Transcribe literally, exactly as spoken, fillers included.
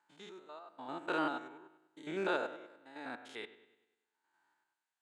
ಮಂತ್ರಣ ಇಲ್ಲ